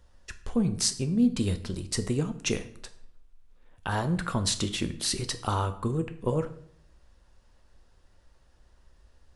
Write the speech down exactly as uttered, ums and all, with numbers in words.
points immediately to the object and constitutes it a good or